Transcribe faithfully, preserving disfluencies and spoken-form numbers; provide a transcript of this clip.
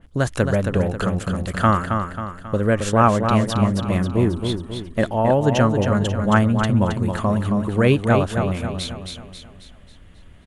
Let the red dole come from the Deccan, where the red flower dance among the bamboos, and all the jungle runs whining to Mowgli, calling him great elephant names.